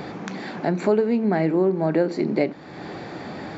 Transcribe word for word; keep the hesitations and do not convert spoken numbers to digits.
I'm following my role models in that